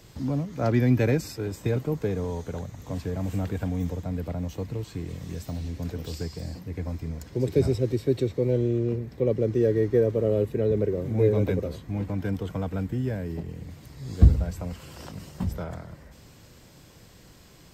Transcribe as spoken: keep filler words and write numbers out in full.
Bueno, ha habido interés, es cierto, pero, pero bueno, consideramos una pieza muy importante para nosotros y, y estamos muy contentos de que, de que continúe. ¿Cómo estáis de satisfechos con, el, con la plantilla que queda para el final de mercado? Muy de contentos, muy contentos con la plantilla y, y de verdad estamos... Está,